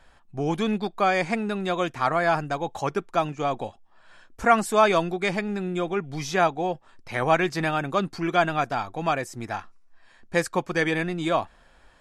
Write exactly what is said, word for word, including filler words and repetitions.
모든 국가의 핵능력을 다뤄야 한다고 거듭 강조하고 프랑스와 영국의 핵능력을 무시하고 대화를 진행하는 건 불가능하다고 말했습니다. 페스코프 대변인은 이어